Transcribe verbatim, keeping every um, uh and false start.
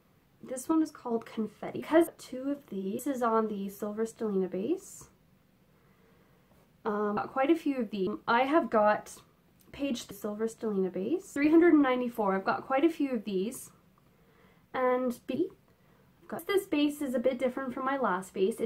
This one is called Confetti. Because two of these, this is on the Silver Stellina base. Um, got quite a few of these. I have got page Silver Stellina base, three hundred ninety-four. I've got quite a few of these. And B, I've got this base is a bit different from my last base.